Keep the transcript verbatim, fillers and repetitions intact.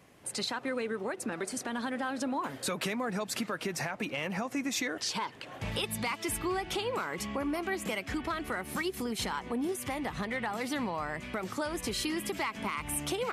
It's to Shop Your Way Rewards members who spend one hundred dollars or more. So Kmart helps keep our kids happy and healthy this year? Check. It's back to school at Kmart, where members get a coupon for a free flu shot when you spend one hundred dollars or more. From clothes to shoes to backpacks, Kmart